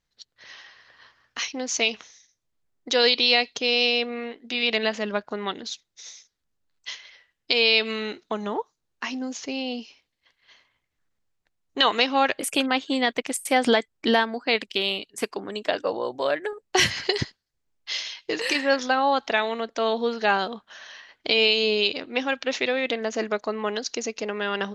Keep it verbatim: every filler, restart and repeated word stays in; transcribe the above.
Ay, no sé. Yo diría que mm, vivir en la selva con monos. Em, ¿o no? Ay, no sé. No, mejor. Es que imagínate que seas la, la mujer que se comunica como mono. Es que esa es la otra, uno todo juzgado. Eh, mejor prefiero vivir en la selva con monos que sé que no me van a